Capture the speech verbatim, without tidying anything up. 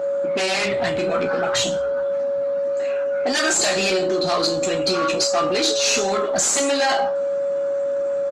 paired antibody production. Another study in two thousand twenty which was published showed a similar